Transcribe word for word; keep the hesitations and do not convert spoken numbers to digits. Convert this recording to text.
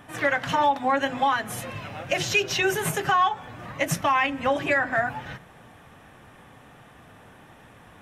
Ask her to call more than once. If she chooses to call, it's fine. You'll hear her.